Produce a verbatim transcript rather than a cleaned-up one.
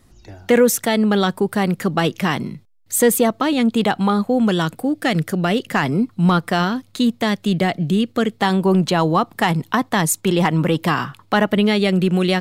Teruskan melakukan kebaikan. Sesiapa yang tidak mahu melakukan kebaikan, maka kita tidak dipertanggungjawabkan atas pilihan mereka. Para pendengar yang dimuliakan